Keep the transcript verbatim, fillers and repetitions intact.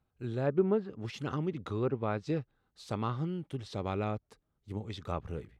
لیبہِ منٛز وُچھنہٕ آمٕتۍ غٲر واضح سماہن تُلۍ سوالات یِمو ٲسۍ گھابرٲوۍ ۔